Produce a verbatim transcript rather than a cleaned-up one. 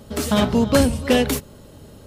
Abubakar